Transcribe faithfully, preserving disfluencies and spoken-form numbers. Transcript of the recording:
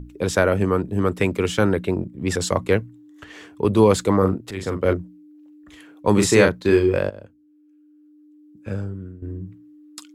eller så här, hur man, hur man tänker och känner kring vissa saker. Och då ska man till exempel, om vi ser att du eh, um,